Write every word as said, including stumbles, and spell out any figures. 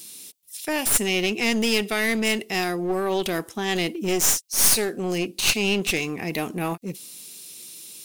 Fascinating. And the environment, our world, our planet is certainly changing. I don't know if